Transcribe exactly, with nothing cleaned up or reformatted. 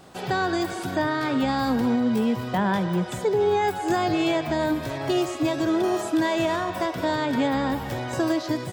Столы стая улетает вслед за летом, песня грустная такая слышится.